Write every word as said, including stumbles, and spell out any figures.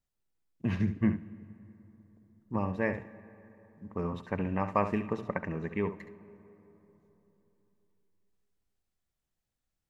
Vamos a ver. Voy a buscarle una fácil pues para que no se equivoque.